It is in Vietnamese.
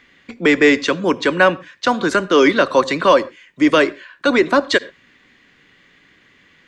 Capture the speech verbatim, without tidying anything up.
B B chấm một chấm năm trong thời gian tới là khó tránh khỏi. Vì vậy, các biện pháp chặn